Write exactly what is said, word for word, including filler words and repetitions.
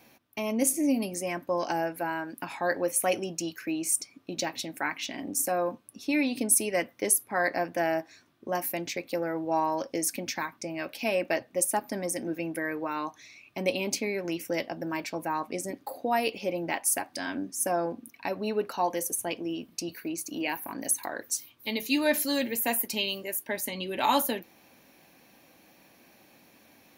And this is an example of um, a heart with slightly decreased ejection fraction. So here you can see that this part of the left ventricular wall is contracting okay, but the septum isn't moving very well, and the anterior leaflet of the mitral valve isn't quite hitting that septum. So I, we would call this a slightly decreased E F on this heart. And if you were fluid resuscitating this person, you would also